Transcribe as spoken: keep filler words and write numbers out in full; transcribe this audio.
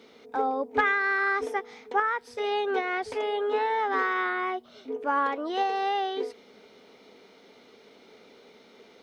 Oh, Bas, wat zingen, zingen wij van Jezus.